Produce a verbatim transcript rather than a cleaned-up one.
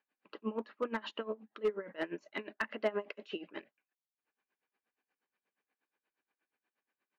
multiple national blue ribbons in academic achievement.